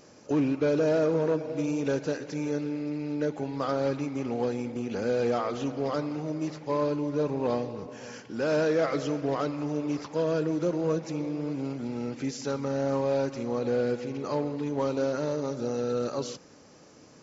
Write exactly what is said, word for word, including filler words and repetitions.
قل بلى وربي لتأتينكم عالم الغيب لا يعزب عنه مثقال ذرة لا يعزب عنه مثقال ذرة في السماوات ولا في الأرض ولا أصغر